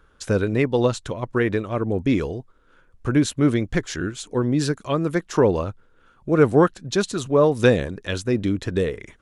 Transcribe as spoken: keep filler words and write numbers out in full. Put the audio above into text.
that enable us to operate an automobile, produce moving pictures, or music on the Victrola would have worked just as well then as they do today.